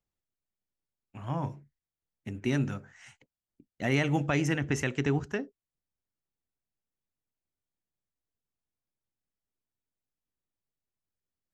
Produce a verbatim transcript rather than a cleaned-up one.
Oh, entiendo. ¿Hay algún país en especial que te guste?